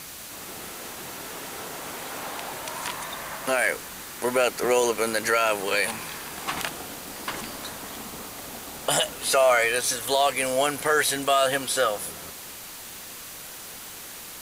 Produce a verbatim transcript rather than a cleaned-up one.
Alright, we're about to roll up in the driveway. Sorry, this is vlogging one person by himself.